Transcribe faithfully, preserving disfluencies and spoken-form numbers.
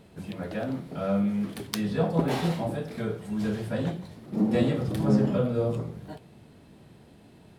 Sophie Macalme. Euh, et j'ai entendu dire en fait que vous avez failli gagner votre troisième Palme d'Or.